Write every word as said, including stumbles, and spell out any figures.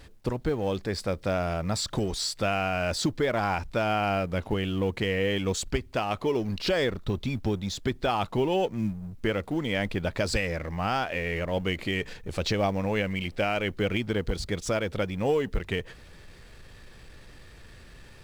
troppe volte è stata nascosta, superata da quello che è lo spettacolo, un certo tipo di spettacolo, per alcuni anche da caserma, e robe che facevamo noi a militare per ridere, per scherzare tra di noi, perché